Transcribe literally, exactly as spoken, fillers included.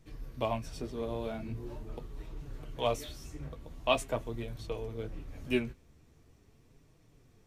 bounces as well, and last last couple games, so it didn't